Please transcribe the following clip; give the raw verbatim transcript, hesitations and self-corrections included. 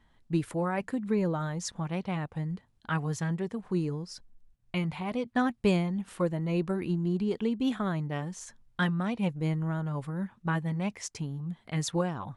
Before I could realize what had happened, I was under the wheels, and had it not been for the neighbor immediately behind us, I might have been run over by the next team as well.